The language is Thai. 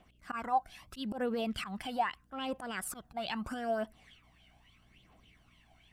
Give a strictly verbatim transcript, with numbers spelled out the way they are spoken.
ทารกที่บริเวณถังขยะใกล้ตลาดสดในอำเภอ